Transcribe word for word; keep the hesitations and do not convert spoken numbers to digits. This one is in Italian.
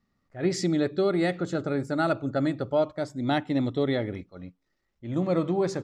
Carissimi lettori, eccoci al tradizionale appuntamento podcast di Macchine e Motori Agricoli. Il numero due